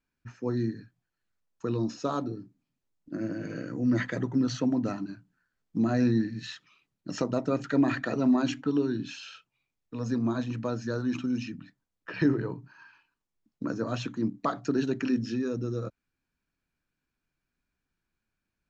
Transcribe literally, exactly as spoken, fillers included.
foi, foi lançado, é, o mercado começou a mudar, né? Mas essa data vai ficar marcada mais pelos, pelas imagens baseadas no Estúdio Ghibli, creio eu. Mas eu acho que o impacto desde aquele dia da,